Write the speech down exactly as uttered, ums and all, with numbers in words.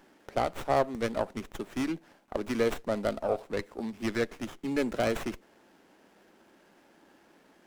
Platz haben, wenn auch nicht zu viel, aber die lässt man dann auch weg, um hier wirklich in den dreißig